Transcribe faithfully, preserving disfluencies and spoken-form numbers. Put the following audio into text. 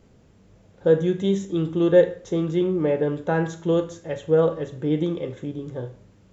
her duties included changing Madam Tan's clothes as well as bathing and feeding her